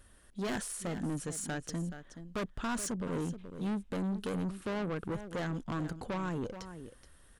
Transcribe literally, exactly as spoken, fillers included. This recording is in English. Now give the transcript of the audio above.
Yes, said Missus Sutton, but possibly you've been getting forward with them on the quiet.